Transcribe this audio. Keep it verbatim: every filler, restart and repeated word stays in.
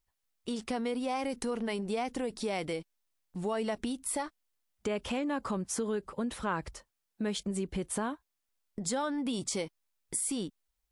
Il cameriere torna indietro e chiede: Vuoi la pizza? Der Kellner kommt zurück und fragt: Möchten Sie Pizza? John dice: Sì,